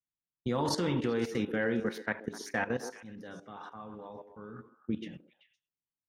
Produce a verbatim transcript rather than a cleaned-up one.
He also enjoys a very respected status in the Bahawalpur region.